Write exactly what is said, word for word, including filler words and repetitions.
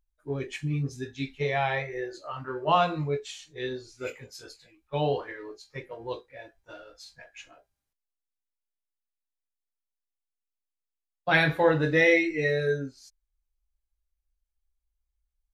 which means the G K I is under one, which is the consistent goal here. Let's take a look at the snapshot. Plan for the day is